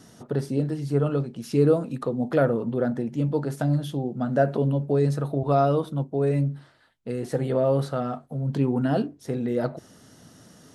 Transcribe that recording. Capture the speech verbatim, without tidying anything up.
Los presidentes hicieron lo que quisieron y como, claro, durante el tiempo que están en su mandato no pueden ser juzgados, no pueden eh, ser llevados a un tribunal, se le acusa